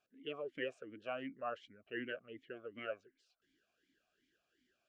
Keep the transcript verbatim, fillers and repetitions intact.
the evil face of the giant Martian appeared at me through the gazers.